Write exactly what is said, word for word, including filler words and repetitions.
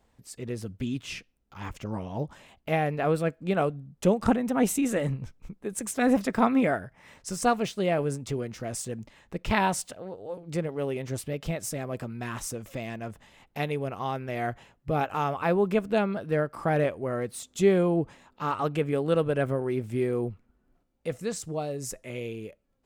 It's, it is a beach after all. And I was like, you know, don't cut into my season. It's expensive to come here. So selfishly, I wasn't too interested. The cast didn't really interest me. I can't say I'm like a massive fan of anyone on there, but um, I will give them their credit where it's due. Uh, I'll give you a little bit of a review. If this was a